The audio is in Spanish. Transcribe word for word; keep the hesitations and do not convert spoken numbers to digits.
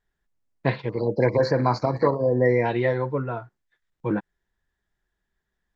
Es que pero tres veces más alto le, le haría yo por la, por la